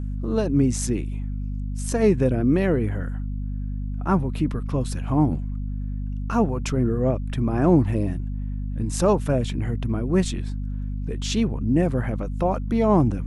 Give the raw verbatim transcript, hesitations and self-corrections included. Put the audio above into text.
Let me see. Say that I marry her. I will keep her close at home. I will train her up to my own hand, and so fashion her to my wishes that she will never have a thought beyond them.